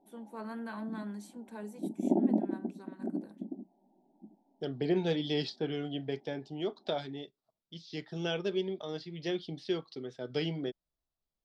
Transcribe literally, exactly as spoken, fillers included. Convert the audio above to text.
olsun falan da onunla anlaşayım tarzı hiç düşünmedim ben bu zamana kadar. Yani benim de hani ille eşit arıyorum gibi beklentim yok da hani hiç yakınlarda benim anlaşabileceğim kimse yoktu mesela. Dayım benim.